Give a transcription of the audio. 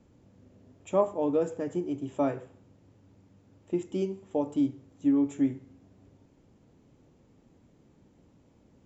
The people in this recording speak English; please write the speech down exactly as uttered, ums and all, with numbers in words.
twelve August nineteen eighty five fifteen forty zero three